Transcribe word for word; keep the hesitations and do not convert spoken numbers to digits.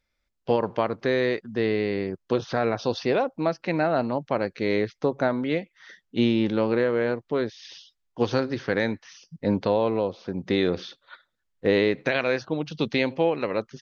por parte de, pues, a la sociedad, más que nada, ¿no? Para que esto cambie y logre ver, pues, cosas diferentes en todos los sentidos. Eh, te agradezco mucho tu tiempo, la verdad